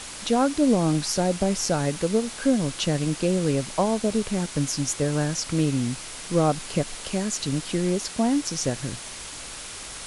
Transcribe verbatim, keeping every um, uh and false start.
jogged along side by side, the Little Colonel chatting gaily of all that had happened since their last meeting. Rob kept casting curious glances at her.